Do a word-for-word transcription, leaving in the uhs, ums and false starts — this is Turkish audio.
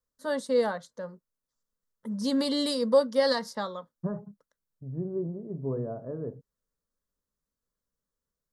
Son şeyi açtım. Cimilli İbo gel aşağılım. Heh, Cimilli İbo ya, evet.